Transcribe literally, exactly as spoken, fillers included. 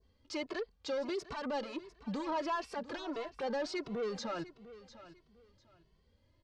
चित्र चौबीस फरवरी दू हजार सत्रह में प्रदर्शित भेल छल।